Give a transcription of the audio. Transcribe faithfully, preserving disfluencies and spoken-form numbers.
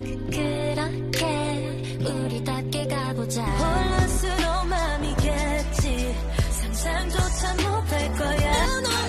그렇게 우리답게 가보자. 혼란스러운 맘이겠지. 상상조차 못할 거야.